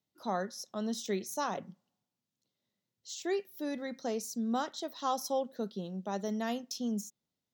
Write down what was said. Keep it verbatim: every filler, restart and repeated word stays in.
carts on the street side. Street food replaced much of household cooking by the nineteen